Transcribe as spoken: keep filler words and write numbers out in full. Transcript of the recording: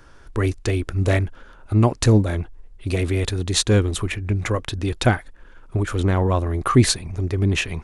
breathed deep, and then, and not till then, he gave ear to the disturbance which had interrupted the attack, and which was now rather increasing than diminishing.